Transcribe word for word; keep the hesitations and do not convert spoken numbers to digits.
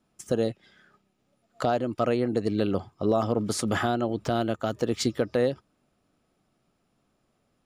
കാര്യം പറയേണ്ടതില്ലല്ലോ. അല്ലാഹു റബ്ബ് സുബ്ഹാനഹു വ തആല കാത്തുരക്ഷിക്കട്ടെ.